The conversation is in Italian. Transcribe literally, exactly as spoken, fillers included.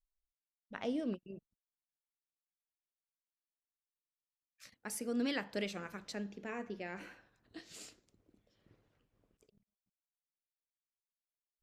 Ma io mi... Ma secondo me l'attore c'ha una faccia antipatica.